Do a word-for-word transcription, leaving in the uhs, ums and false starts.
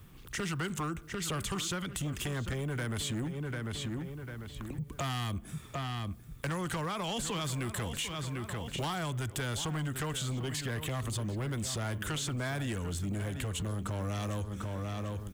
Tricia Binford Tricia starts Binford. her seventeenth campaign at M S U. At M S U. Um, um, and Northern Colorado also has a new coach. Has a new coach. Wild that uh, so many new coaches in the Big Sky Conference on the women's side. Kristen Matteo is the new head coach of Northern Colorado. Colorado.